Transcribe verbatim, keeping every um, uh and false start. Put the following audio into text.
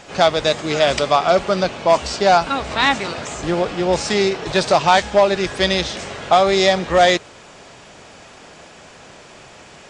cover that we have. If I open the box here, oh, fabulous! You will, you will see just a high quality finish, O E M grade.